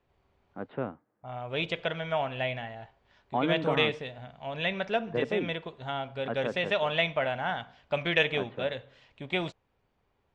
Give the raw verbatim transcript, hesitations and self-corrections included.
अच्छा। हाँ, वही चक्कर में मैं ऑनलाइन आया, क्योंकि मैं ऑनलाइन थोड़े कहाँ? से ऑनलाइन मतलब घर पे जैसे ही? मेरे को, हाँ, घर घर अच्छा से अच्छा ऐसे अच्छा। ऑनलाइन पढ़ा ना, कंप्यूटर के अच्छा ऊपर, क्योंकि